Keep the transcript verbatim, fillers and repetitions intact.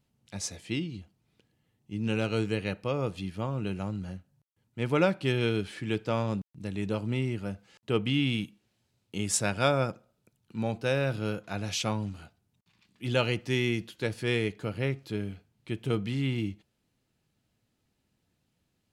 à sa fille, il ne la reverrait pas vivant le lendemain. Mais voilà que fut le temps d'aller dormir. Tobie et Sarah montèrent à la chambre. Il aurait été tout à fait correct que Tobie